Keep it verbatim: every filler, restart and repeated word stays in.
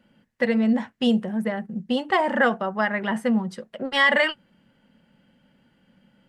tremendas pintas, o sea, pinta de ropa, puede arreglarse mucho. Me arreglo